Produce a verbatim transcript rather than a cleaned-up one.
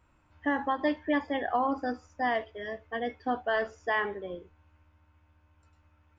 Her mother Kristen also served in the Manitoba Assembly.